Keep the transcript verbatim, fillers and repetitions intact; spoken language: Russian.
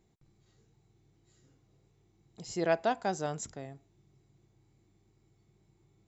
сирота казанская